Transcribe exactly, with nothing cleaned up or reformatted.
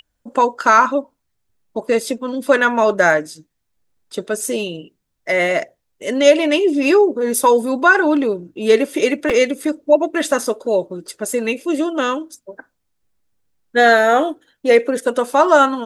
culpar o carro, porque, tipo, não foi na maldade. Tipo assim, é, nele nem viu, ele só ouviu o barulho. E ele, fi- ele, ele ficou para prestar socorro. Tipo assim, nem fugiu, não. Não. E aí, por isso que eu tô falando.